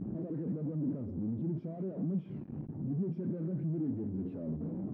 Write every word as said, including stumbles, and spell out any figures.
Bu hareketlerden birkaç. İkilik çağrı yapmış, gidiyor çeklerden küfür ediyor zekalı.